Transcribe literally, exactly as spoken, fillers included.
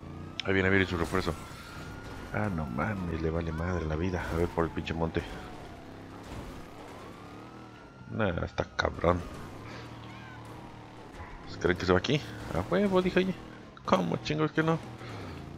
Ahí viene, viene su refuerzo. Ah, no mames, le vale madre la vida. A ver por el pinche monte. Nah, está cabrón. ¿Creen que se va aquí? A huevo, dije, oye. ¿Cómo chingos que no?